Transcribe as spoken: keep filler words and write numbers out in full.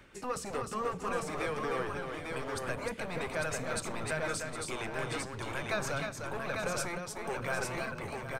Esto ha sido todo por el video de hoy. Me gustaría que me dejaras en los comentarios el emoji de una casa con la frase hogar limpio.